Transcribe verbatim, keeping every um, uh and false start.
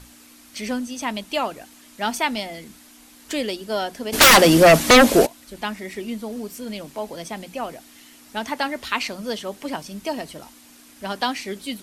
直升机下面吊着，然后下面坠了一个特别大的一个包裹，就当时是运送物资的那种包裹在下面吊着，然后他当时爬绳子的时候不小心掉下去了，然后当时剧组